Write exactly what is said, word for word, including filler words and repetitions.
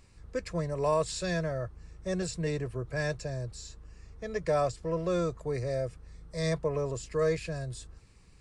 between a lost sinner and his need of repentance. In the Gospel of Luke, we have ample illustrations